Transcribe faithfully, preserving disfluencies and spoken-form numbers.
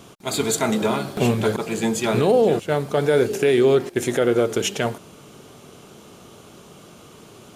Ați să veți candida la prezidențiale? Nu, și am candidat de trei ori, de fiecare dată știam